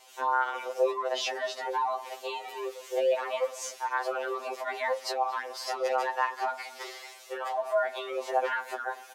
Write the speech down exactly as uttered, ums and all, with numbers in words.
Um, the sugar's developed in the onions, that's what I'm looking for here, so I'm still gonna let that cook and over into the math for